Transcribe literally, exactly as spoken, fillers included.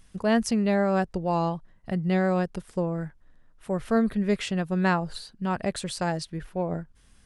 glancing narrow at the wall and narrow at the floor, for firm conviction of a mouse not exercised before.